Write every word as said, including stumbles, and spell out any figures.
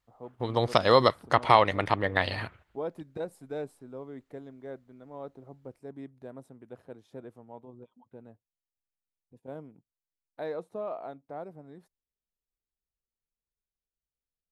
حبผมสงالمتعة،สัยว่าแบบกะเพราเนี่ยมันทำยังไงอะฮะوقت الدس دس اللي هو بيتكلم جد، انما وقت الحب هتلاقيه بيبدأ مثلا بيدخل الشرق في الموضوع زي متناه. أنت فاهم؟ اي اصلا انت عارف انا نفسي